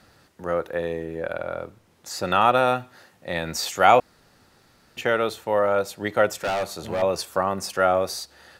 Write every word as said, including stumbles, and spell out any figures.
wrote a uh, sonata and Strauss concertos for us, Richard Strauss as well as Franz Strauss.